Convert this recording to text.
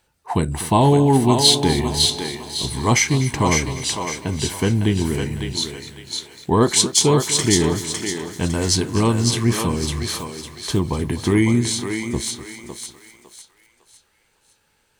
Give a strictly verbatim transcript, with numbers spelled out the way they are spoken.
When foul with stains of rushing torrents and defending rains, works itself clear, and as it runs refines, till by degrees the